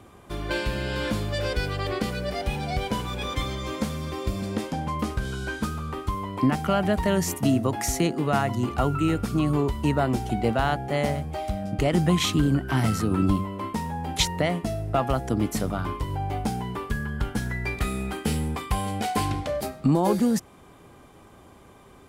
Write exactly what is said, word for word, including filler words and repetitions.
Nakladatelství Voxy uvádí audioknihu Ivanky deváté Gerbešín a Hezouni. Čte Pavla Tomicová. Módus